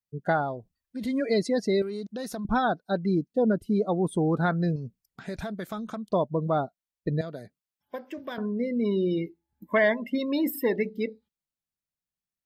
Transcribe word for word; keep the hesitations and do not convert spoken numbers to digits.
กล่าววิทยุเอเชียเสรีได้สัมภาษณ์อดีตเจ้าหน้าที่อาวุโสท่านหนึ่งให้ท่านไปฟังคำตอบเบิ่งว่าเป็นแนวใดปัจจุบันนี้นี่แขวงที่มีเศรษฐกิจ